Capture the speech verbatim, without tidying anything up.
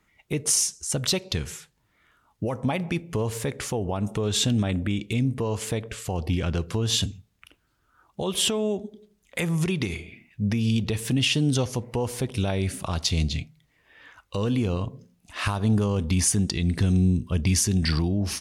It's subjective. What might be perfect for one person might be imperfect for the other person. Also, every day, the definitions of a perfect life are changing. Earlier, having a decent income, a decent roof